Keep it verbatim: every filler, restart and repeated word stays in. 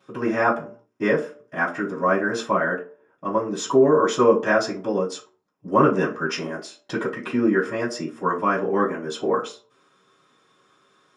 What will happen if, after the rider has fired, among the score or so of passing bullets, one of them, perchance, took a peculiar fancy for a vital organ of his horse?